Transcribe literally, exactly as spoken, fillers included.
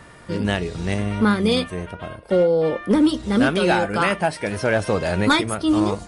なるよね。まあね、こう、波、波というか。波があるね。確かにそりゃそうだよね。毎月にね、